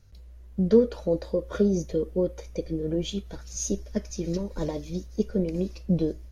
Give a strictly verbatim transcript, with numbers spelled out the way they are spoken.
D'autres entreprises de haute technologie participent activement à la vie économique de